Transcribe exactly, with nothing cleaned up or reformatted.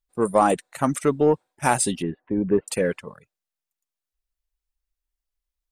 to provide comfortable passages through this territory.